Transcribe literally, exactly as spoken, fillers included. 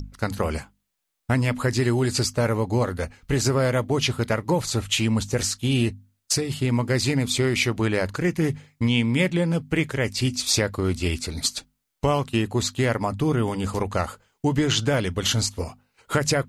контроля. Они обходили улицы старого города, призывая рабочих и торговцев, чьи мастерские, цехи и магазины все еще были открыты, немедленно прекратить всякую деятельность. Палки и куски арматуры у них в руках убеждали большинство. Хотя